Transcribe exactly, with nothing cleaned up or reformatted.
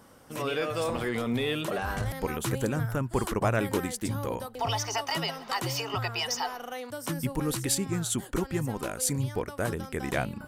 Estamos aquí con Neil. Hola. Por los que te lanzan por probar algo distinto. Por las que se atreven a decir lo que piensan. Y por los que siguen su propia moda sin importar el que dirán.